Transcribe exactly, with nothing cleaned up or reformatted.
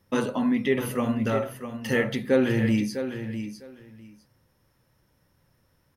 was omitted from the theatrical release.